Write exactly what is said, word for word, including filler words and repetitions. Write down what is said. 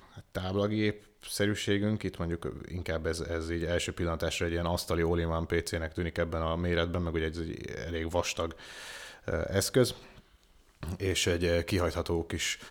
táblagépszerűségünk, itt mondjuk inkább ez, ez így első pillantásra egy ilyen asztali all-in-one pé cének tűnik ebben a méretben, meg ugye ez egy elég vastag eszköz, és egy kihajtható kis